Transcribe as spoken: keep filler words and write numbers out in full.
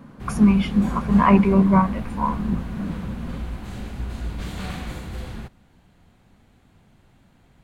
Approximation of an ideal grounded form.